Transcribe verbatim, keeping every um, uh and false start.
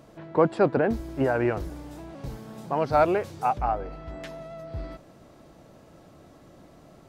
Coche, tren y avión. Vamos a darle a ave.